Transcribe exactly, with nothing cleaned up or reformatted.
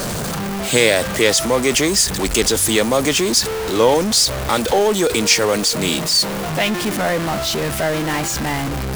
Here at Pierce Mortgages, we cater for your mortgages, loans, and all your insurance needs. Thank you very much. You're a very nice man.